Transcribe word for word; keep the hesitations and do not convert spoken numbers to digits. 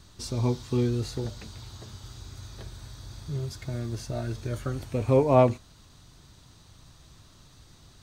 So hopefully this will, you know, it's kind of a size difference, but ho uh,